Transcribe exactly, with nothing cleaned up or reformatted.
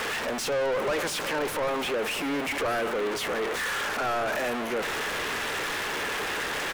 And so Lancaster County farms, you have huge driveways, right? Uh, and you have